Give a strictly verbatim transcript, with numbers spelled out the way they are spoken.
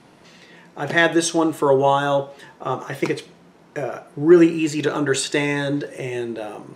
I've had this one for a while. Um, I think it's uh, really easy to understand, and um,